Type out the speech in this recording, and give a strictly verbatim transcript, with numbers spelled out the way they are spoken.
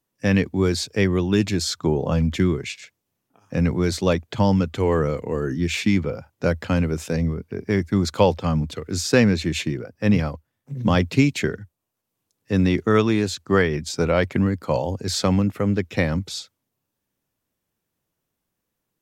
and it was a religious school. I'm Jewish. And it was like Talmud Torah or yeshiva, that kind of a thing. It was called Talmud Torah. It's the same as yeshiva. Anyhow, my teacher in the earliest grades that I can recall is someone from the camps